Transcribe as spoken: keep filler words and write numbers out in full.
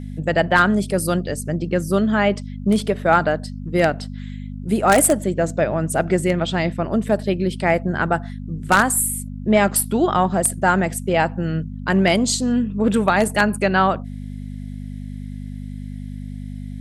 wenn der Darm nicht gesund ist, wenn die Gesundheit nicht gefördert wird. Wie äußert sich das bei uns, abgesehen wahrscheinlich von Unverträglichkeiten, aber was merkst du auch als Darmexperten an Menschen, wo du weißt ganz genau,